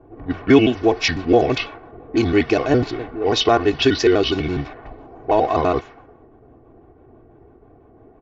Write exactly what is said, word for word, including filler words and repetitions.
You build what you want. Enrique was founded in two thousand five.